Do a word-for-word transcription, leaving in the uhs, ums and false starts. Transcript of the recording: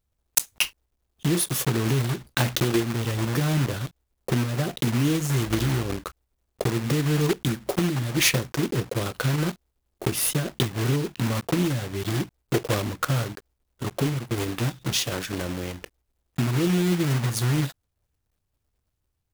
Yusufu Olore akeebembera Uganda kumara emyezi ebiri yonka kuruga ebiro ikumi na bishatu okwakana kuhisa ebiro makumi abiri okwa mukaaga rukumi rwenda nshanju na mwenda. Niwe mwebembezi